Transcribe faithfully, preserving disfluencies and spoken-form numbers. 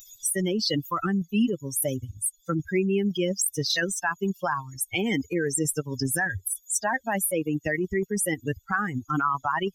Destination for unbeatable savings. From premium gifts to show-stopping flowers and irresistible desserts. Start by saving thirty-three percent with Prime on all body